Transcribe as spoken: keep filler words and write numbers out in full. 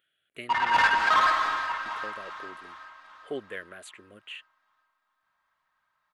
Standing in front of him, he called out boldly, "Hold there, Master Much."